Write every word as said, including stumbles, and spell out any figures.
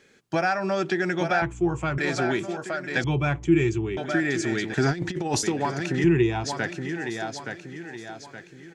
But I don't know that they're going to go back four or five days a week. Four or five days. They go back two days a week. Three days a week. Because I think people will still want the community aspect. Community aspect. Community aspect. Community aspect.